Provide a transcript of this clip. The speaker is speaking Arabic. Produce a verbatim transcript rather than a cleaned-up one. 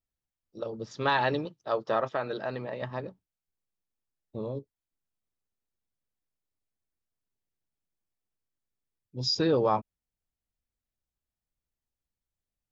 لو بتسمعي انمي او تعرفي عن الانمي اي حاجه. تمام. بصي هو عم-